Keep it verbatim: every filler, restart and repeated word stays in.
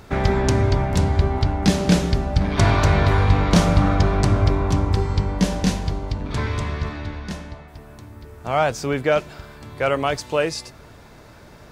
All right, so we've got, got our mics placed.